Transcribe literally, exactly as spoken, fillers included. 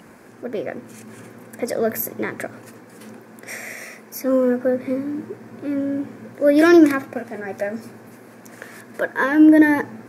would be good, because it looks natural. So I'm gonna put a pin in. Well, you don't even have to put a pin right there. But I'm gonna